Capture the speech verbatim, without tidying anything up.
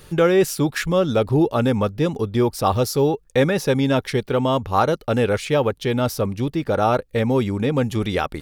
મંડળે સૂક્ષ્મ, લઘુ અને મધ્યમ ઉદ્યોગ સાહસો એમએસએમઈના ક્ષેત્રમાં ભારત અને રશિયા વચ્ચેના સમજૂતી કરાર એમઓયુને મંજૂરી આપી